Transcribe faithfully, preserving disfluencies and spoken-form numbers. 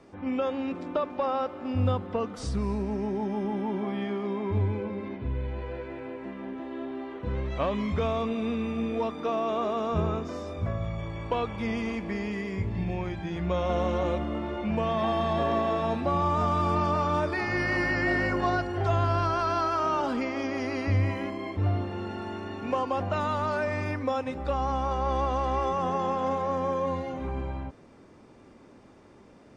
ng tapat na pagsuyo hanggang wakas, pag-ibig mo'y di magmamaliw at kahit mamatay man ikaw.